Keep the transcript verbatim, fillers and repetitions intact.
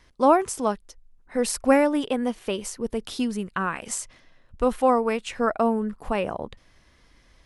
Lawrence looked her squarely in the face with accusing eyes, before which her own quailed.